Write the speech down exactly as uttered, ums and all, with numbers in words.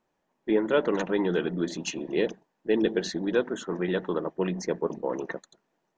Rientrato nel Regno delle Due Sicilie, venne perseguitato e sorvegliato dalla polizia borbonica.